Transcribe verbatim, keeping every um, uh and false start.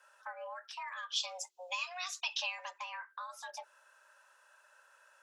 For more care options than respite care, but they are also to